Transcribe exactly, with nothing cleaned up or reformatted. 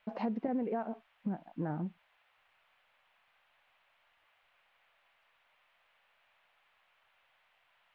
تحب تعمل إيه؟ نعم.